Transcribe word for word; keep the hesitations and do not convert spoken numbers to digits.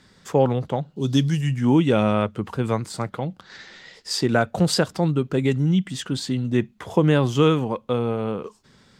fort longtemps. Au début du duo, il y a à peu près vingt-cinq ans. C'est la concertante de Paganini, puisque c'est une des premières œuvres euh,